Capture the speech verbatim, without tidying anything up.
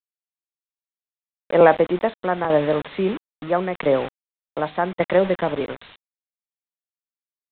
En la petita esplanada del cim hi ha una creu, la Santa Creu de Cabrils.